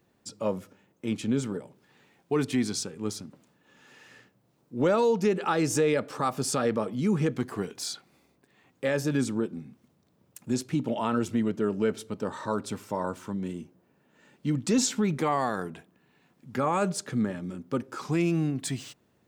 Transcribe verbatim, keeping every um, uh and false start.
of ancient Israel. What does Jesus say? Listen. Well did Isaiah prophesy about you hypocrites, as it is written, this people honors me with their lips, but their hearts are far from me. You disregard God's commandment, but cling to